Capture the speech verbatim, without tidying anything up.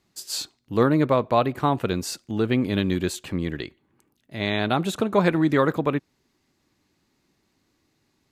Learning about body confidence living in a nudist community. And I'm just going to go ahead and read the article, but it